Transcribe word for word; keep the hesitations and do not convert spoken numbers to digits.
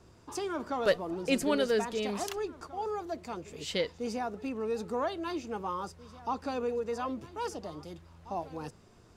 But it's one of those games. Every corner of the country. Shit. This is how the people of this great nation of ours are coping with this unprecedented hot weather.